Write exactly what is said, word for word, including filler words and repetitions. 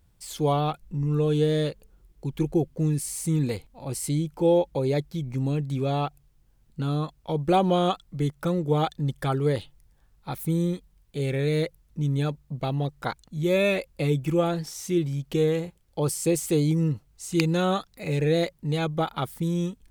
swa nu lɔ́yɛ kuturuku kun sin lɛ. Ɔ si iko ɔyaki juma diwa na ɔblama be kangwa nikalwɛ afi ɛrɛ ninia bamaka. Yɛ ɛjura seri kɛ ɔsɛsɛ iŋu. Sie na ɛrɛ niaba afi